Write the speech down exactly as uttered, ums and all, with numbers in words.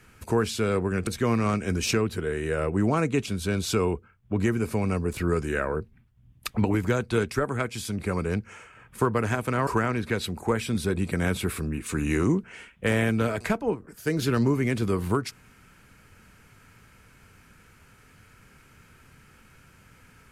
Of course, uh, we're going to what's going on in the show today. Uh, we want to get you in, so we'll give you the phone number throughout the hour. But we've got uh, Trevor Hutchison coming in for about a half an hour. Crown, he's got some questions that he can answer for me, for you, and uh, a couple of things that are moving into the virtual.